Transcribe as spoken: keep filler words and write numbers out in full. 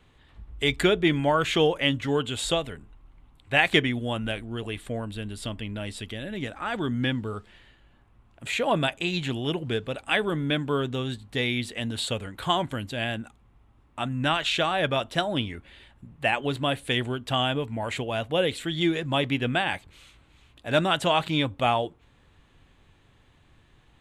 It could be Marshall and Georgia Southern. That could be one that really forms into something nice again. And again, I remember, I'm showing my age a little bit, but I remember those days in the Southern Conference, and I'm not shy about telling you that was my favorite time of Marshall athletics. For you, it might be the M A C. And I'm not talking about